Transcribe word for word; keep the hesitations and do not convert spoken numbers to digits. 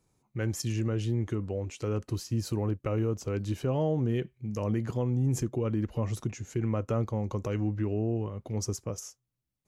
Même si j'imagine que, bon, tu t'adaptes aussi selon les périodes, ça va être différent, mais dans les grandes lignes, c'est quoi les premières choses que tu fais le matin quand, quand tu arrives au bureau? Comment ça se passe?